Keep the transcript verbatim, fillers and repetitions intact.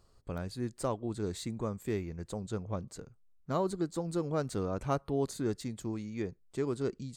本来是照顾这个新冠肺炎的重症患者，然后这个重症患者啊，他多次的进出医院，结果这个医